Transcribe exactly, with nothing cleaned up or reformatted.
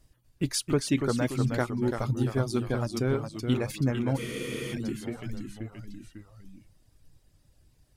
Exploité comme avion cargo par divers opérateurs, il a finalement été ferraillé.